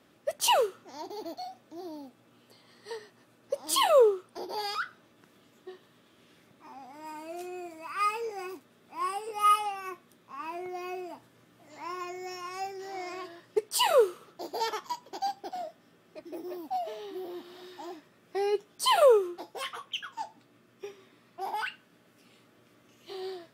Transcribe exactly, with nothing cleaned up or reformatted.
Achoo! Achoo!